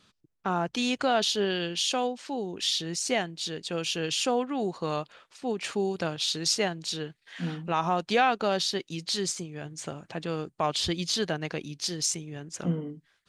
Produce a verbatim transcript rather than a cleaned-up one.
啊、第一个是收付实现制，就是收入和付出的实现制。嗯然后第二个是一致性原则，它就保持一致的那个一致性原则。嗯